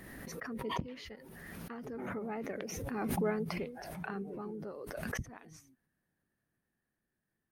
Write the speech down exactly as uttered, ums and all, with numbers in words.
competition, other providers are granted unbundled access.